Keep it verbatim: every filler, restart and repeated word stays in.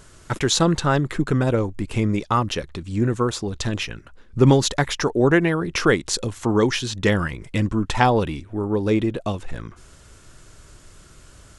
After some time, Cucumetto became the object of universal attention. The most extraordinary traits of ferocious daring and brutality were related of him.